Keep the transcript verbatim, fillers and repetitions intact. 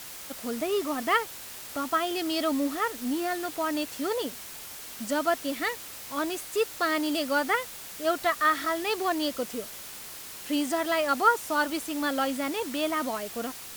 खोल्दै गर्दा तपाईँले मेरो मुहार निहाल्नु पर्ने थियो नि, जब त्यहाँ अनिश्चित पानीले गर्दा एउटा आहाल नै बनिएको थियो। फ्रिजरलाई अब सर्भिसिङमा लैजाने बेला भएको र